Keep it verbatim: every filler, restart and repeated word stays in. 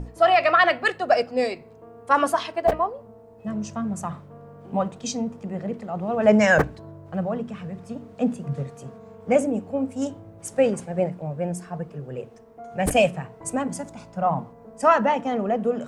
سوري يا جماعه انا كبرت وبقيت نيرد. فاهمه صح كده يا مامي؟ لا مش فاهمه صح. ما قلتكيش ان انت تبقي غريبه الادوار ولا نيرد. انا بقول لك يا حبيبتي انت كبرتي، لازم يكون في سبيس ما بينك وما بين اصحابك الولاد، مسافه اسمها مسافه احترام، سواء بقى كان الولاد دول